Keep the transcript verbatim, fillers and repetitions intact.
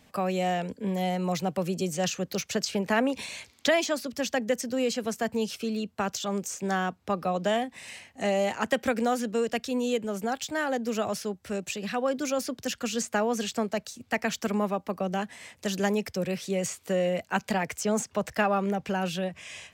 koje, można powiedzieć, zeszły tuż przed świętami. Część osób też tak decyduje się w ostatniej chwili, patrząc na pogodę, a te prognozy były takie niejednoznaczne, ale dużo osób przyjechało i dużo osób też korzystało. Zresztą taki, taka sztormowa pogoda też dla niektórych jest atrakcją. Spotkałam na plaży